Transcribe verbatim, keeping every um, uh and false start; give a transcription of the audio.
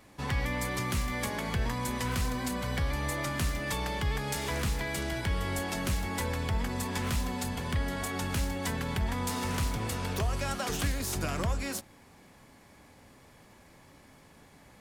Только дожди с дороги